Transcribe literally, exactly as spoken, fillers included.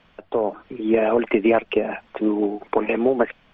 για όλη τη διάρκεια του πολέμου μέχρι